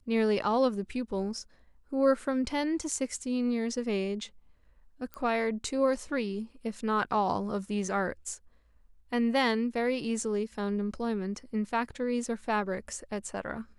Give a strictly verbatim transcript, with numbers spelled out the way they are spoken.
Nearly all of the pupils, who were from ten to sixteen years of age, acquired two or three, if not all, of these arts, and then very easily found employment in factories or fabrics, et cetera.